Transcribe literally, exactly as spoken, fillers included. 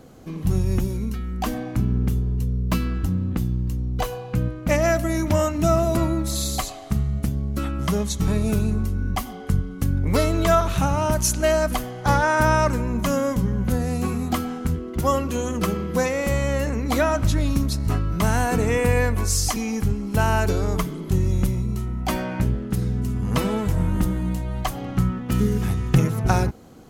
Everyone knows love's pain when your heart's left out in the rain, wondering when your dreams might ever see the light of day. Oh. If I